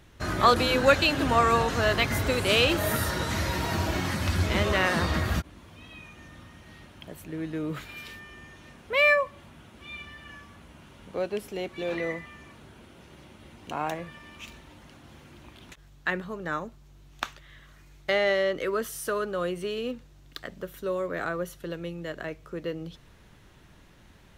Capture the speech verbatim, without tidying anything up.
I'll be working tomorrow for the next two days. And uh, that's Lulu. Meow! Go to sleep, Lulu. Bye. I'm home now. And it was so noisy at the floor where I was filming that I couldn't